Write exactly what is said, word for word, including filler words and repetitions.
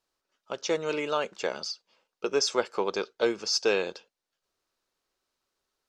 I generally like jazz, but this record is oversteered.